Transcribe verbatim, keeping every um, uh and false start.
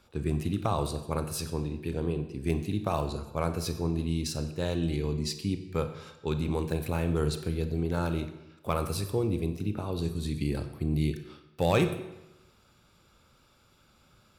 venti di pausa, quaranta secondi di piegamenti, venti di pausa, quaranta secondi di saltelli o di skip o di mountain climbers per gli addominali, quaranta secondi, venti di pausa e così via. Quindi poi